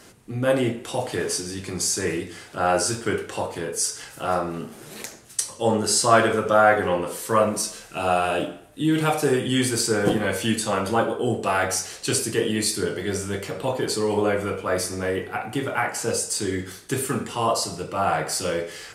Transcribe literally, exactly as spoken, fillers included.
many pockets, as you can see, uh, zippered pockets um, on the side of the bag and on the front. Uh, you would have to use this uh, you know, a few times, like with all bags, just to get used to it, because the pockets are all over the place and they give access to different parts of the bag. So